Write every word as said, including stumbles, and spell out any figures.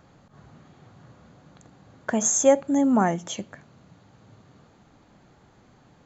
кассетный мальчик